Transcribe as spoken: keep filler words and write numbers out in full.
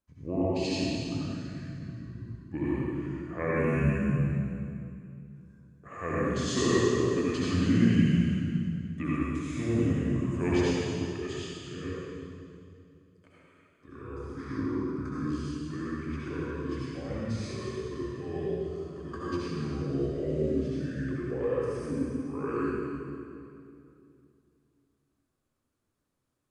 What's but having, having said that to me, they're killing professionals together. They are for sure, because they just got this mindset that, well, a customer will always need to buy food, right?